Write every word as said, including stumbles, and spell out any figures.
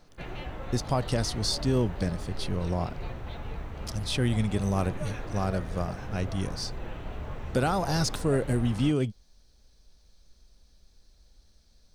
this podcast will still benefit you a lot. I'm sure you're going to get a lot of a lot of uh, ideas. But I'll ask for a review again.